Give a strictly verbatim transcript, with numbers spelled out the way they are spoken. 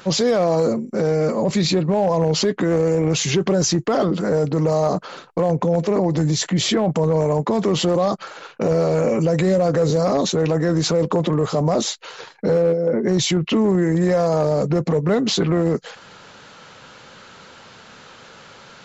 Français a euh, officiellement annoncé que le sujet principal euh, de la rencontre ou de discussion pendant la rencontre sera euh, la guerre à Gaza, c'est la guerre d'Israël contre le Hamas. Euh, et surtout, il y a deux problèmes, c'est le